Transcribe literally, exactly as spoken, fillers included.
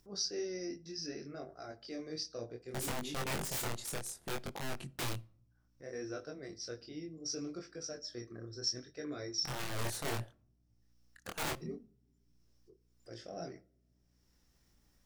você dizer, não, aqui é o meu stop, aqui é o meu limite. Você se sente satisfeito com o que tem. É, exatamente. Só que você nunca fica satisfeito, né? Você sempre quer mais. Ah, isso é. Claro. Pode falar, amigo.